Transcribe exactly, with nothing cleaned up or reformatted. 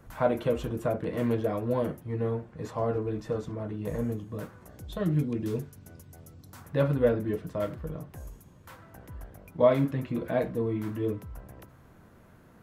how to capture the type of image I want, you know. It's hard to really tell somebody your image, but certain people do. Definitely rather be a photographer though. Why you think you act the way you do?